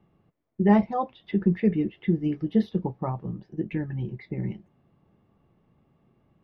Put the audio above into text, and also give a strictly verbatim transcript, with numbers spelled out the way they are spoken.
That helped to contribute to the logistical problems that Germany experienced.